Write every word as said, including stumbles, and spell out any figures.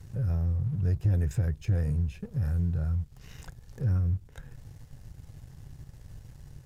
uh, they can effect change. And uh, um,